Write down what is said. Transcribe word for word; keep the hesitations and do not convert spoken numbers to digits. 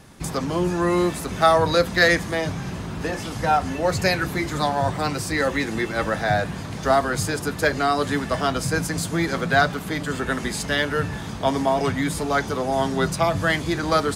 It's the moon roofs, the power lift gates, man. This has got more standard features on our Honda C R V than we've ever had. Driver assistive technology with the Honda Sensing suite of adaptive features are going to be standard on the model you selected, along with top grain heated leather